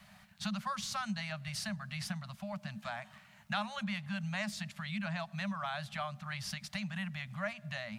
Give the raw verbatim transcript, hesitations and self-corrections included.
So the first Sunday of December, December the fourth, in fact, not only be a good message for you to help memorize John three sixteen, but it'll be a great day